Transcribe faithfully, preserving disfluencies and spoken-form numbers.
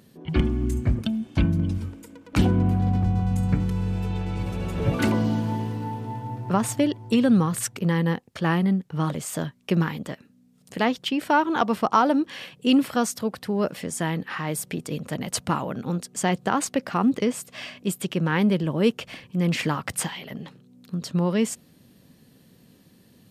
Was will Elon Musk in einer kleinen Walliser Gemeinde? Vielleicht Skifahren, aber vor allem Infrastruktur für sein Highspeed-Internet bauen. Und seit das bekannt ist, ist die Gemeinde Leuk in den Schlagzeilen. Und Maurice,